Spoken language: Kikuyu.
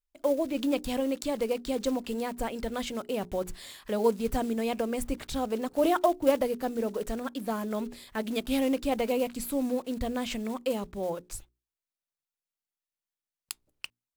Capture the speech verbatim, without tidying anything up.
uguthie ginya kiharo-ini kia ndege kia Jomo Kenyatta International Airport ari uguthie terminal ya domestic travel na kuria ukuya ndagika mirongo itano na ithano ginya kiharo-ini kia ndege kia Kisumu International Airport.